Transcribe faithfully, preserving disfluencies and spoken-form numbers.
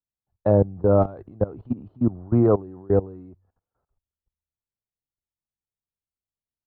and uh, you know he he really really